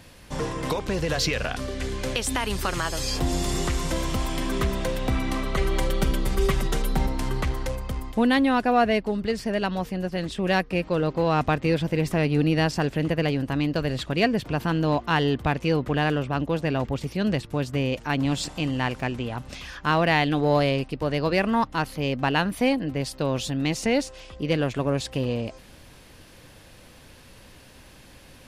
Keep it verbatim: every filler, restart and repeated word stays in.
COPE de la Sierra. Estar informado. Un año acaba de cumplirse de la moción de censura que colocó a Partido Socialista y Unidas al frente del Ayuntamiento del Escorial, desplazando al Partido Popular a los bancos de la oposición después de años en la alcaldía. Ahora el nuevo equipo de gobierno hace balance de estos meses y de los logros que